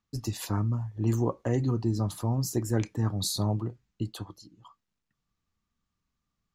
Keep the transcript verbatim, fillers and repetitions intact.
Des femmes, les voix aigres des enfants s'exaltèrent ensemble, étourdirent.